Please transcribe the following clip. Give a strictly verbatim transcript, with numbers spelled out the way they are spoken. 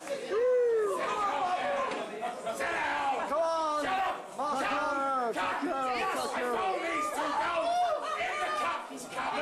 Come on! Shut up! Shut up! Cut! Cut! Cut! Cut!